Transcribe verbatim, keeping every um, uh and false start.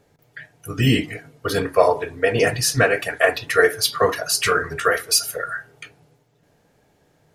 The League was involved in many anti-Semitic and anti-Dreyfus protests during the Dreyfus Affair.